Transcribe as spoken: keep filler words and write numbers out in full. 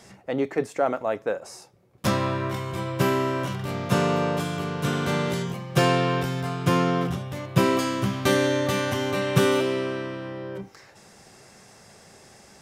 And you could strum it like this.